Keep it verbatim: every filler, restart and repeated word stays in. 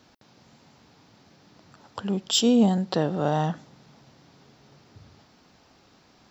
включи нтв